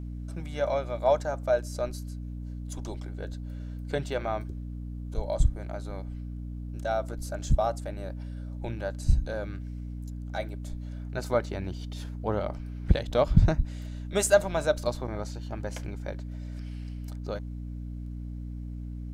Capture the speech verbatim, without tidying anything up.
wie ihr eure Raute habt, weil es sonst zu dunkel wird. Könnt ihr mal so ausprobieren. Also da wird es dann schwarz, wenn ihr hundert ähm, eingibt. Und das wollt ihr nicht. Oder vielleicht doch. Müsst einfach mal selbst ausprobieren, was euch am besten gefällt. So.